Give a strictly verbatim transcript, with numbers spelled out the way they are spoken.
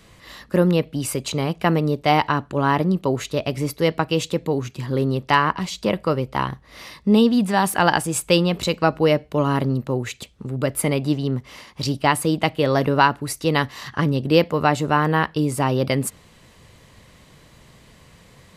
Kromě písečné, kamenité a polární pouště existuje pak ještě poušť hlinitá a štěrkovitá. Nejvíc vás ale asi stejně překvapuje polární poušť. Vůbec se nedivím. Říká se jí taky ledová pustina a někdy je považována i za jeden z